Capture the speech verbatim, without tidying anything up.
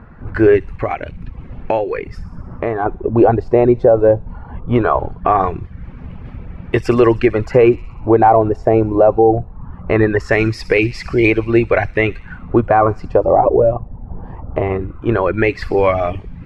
good product, always. And I, we understand each other, you know, um, it's a little give and take. We're not on the same level and in the same space creatively, but I think we balance each other out well. And, you know, it makes for uh,